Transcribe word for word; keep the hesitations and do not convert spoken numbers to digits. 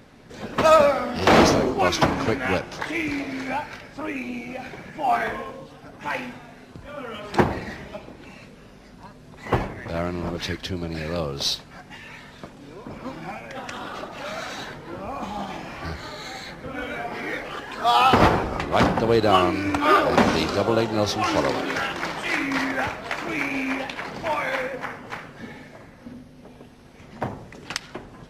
Looks like Boston quick whip. Two, three, four, five. Darren will never take too many of those. Right the way down, and the double leg Nelson follow-up.